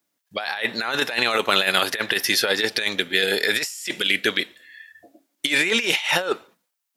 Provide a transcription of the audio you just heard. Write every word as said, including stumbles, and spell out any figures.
But I now the tiny order பண்ணல and I was damn thirsty, so I just drank the beer. I just sip a little bit. It really helped